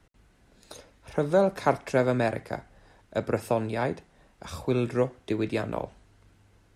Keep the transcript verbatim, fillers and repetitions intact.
Rhyfel cartref America, y Brythoniaid, a chwyldro diwydiannol.